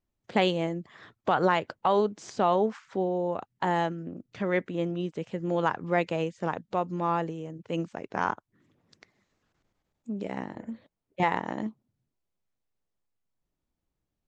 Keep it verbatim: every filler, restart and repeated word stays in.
playing, but like old soul for um Caribbean music is more like reggae, so like Bob Marley and things like that. Yeah. Yeah.